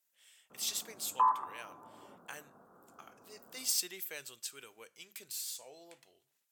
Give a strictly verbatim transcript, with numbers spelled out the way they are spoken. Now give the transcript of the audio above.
It's just been swapped around. And uh, th- these City fans on Twitter were inconsolable